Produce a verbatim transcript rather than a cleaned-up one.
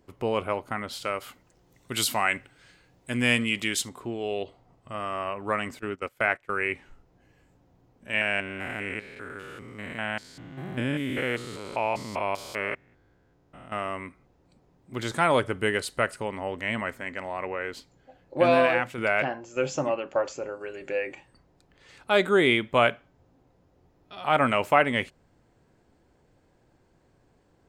bullet hell kind of stuff, which is fine. And then you do some cool uh, running through the factory. And, um, which is kind of like the biggest spectacle in the whole game, I think, in a lot of ways. Well, and then after that, depends. There's some other parts that are really big. I agree, but I don't know. Fighting a